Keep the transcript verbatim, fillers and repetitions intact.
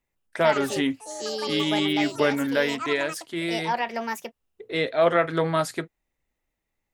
Claro, Claro, sí. sí. Y bueno, la Y idea es bueno, la idea es eh, que ahorrar lo más que eh, ahorrar lo más que